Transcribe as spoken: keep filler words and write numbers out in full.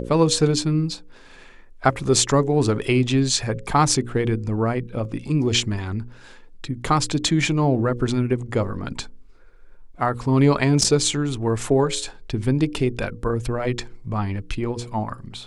Fellow citizens, after the struggles of ages had consecrated the right of the Englishman to constitutional representative government, our colonial ancestors were forced to vindicate that birthright by an appeal to arms.